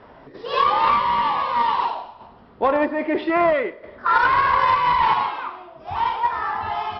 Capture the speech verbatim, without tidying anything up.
Sheep! What do we think of sheep?